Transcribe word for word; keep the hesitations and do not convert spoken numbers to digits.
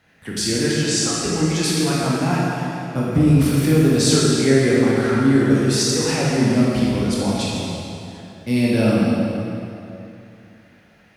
There's just something where you just feel like I'm not uh, being fulfilled in a certain area of my career, but you still have your young people that's watching you. And um,